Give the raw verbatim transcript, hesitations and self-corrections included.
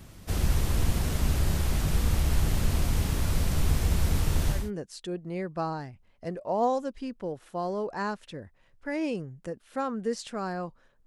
That stood nearby, and all the people follow after, praying that from this trial